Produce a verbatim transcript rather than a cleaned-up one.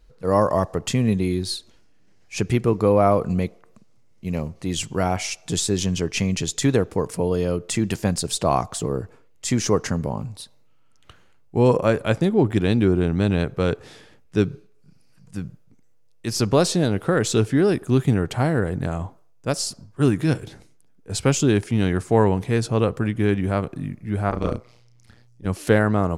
there are opportunities. Should people go out and make, you know, these rash decisions or changes to their portfolio, to defensive stocks or to short-term bonds? Well, I, I think we'll get into it in a minute, but the the it's a blessing and a curse. So if you're like looking to retire right now, that's really good, especially if, you know, your four oh one k is held up pretty good. You have you, you have a you know fair amount